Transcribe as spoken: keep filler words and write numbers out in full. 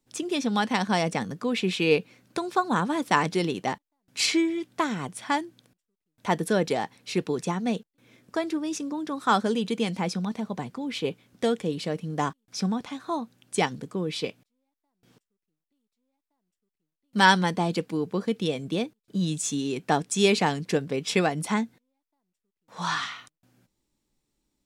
今天熊猫太后要讲的故事是《东方娃娃》杂志里的《吃大餐》，它的作者是卜佳妹。关注微信公众号和荔枝电台熊猫太后摆故事，都可以收听到熊猫太后讲的故事。妈妈带着补补和点点一起到街上准备吃晚餐。哇，